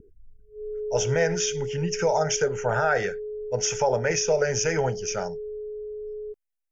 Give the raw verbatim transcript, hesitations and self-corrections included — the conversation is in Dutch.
Als mens moet je niet veel angst hebben voor haaien, want ze vallen meestal alleen zeehondjes aan.